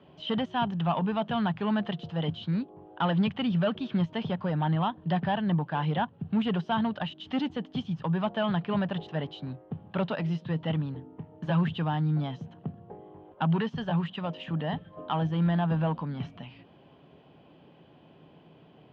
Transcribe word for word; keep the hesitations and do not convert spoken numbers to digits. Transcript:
šedesát dva obyvatel na kilometr čtvereční, ale v některých velkých městech, jako je Manila, Dakar nebo Káhira, může dosáhnout až čtyřicet tisíc obyvatel na kilometr čtvereční. Proto existuje termín zahušťování měst. A bude se zahušťovat všude, ale zejména ve velkoměstech.